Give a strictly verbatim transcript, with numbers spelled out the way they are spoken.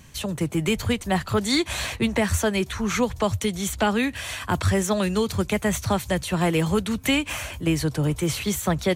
ont été détruites mercredi. Une personne est toujours portée disparue. À présent, une autre catastrophe naturelle est redoutée. Les autorités suisses s'inquiètent